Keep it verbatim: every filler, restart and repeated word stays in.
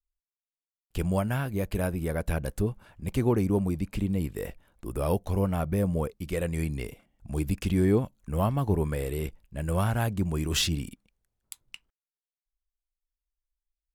Kĩmwana gĩa kĩrathi gĩa gatandatũ nĩ kĩgũrĩirwo mũithikiri nĩ ithe thutha wa gũkorwo namba ĩmwe igeranio-inĩ. Mũithikiri ũyũ nĩ wa magũrũ merĩ na nĩ wa rangi mũirũ ciri.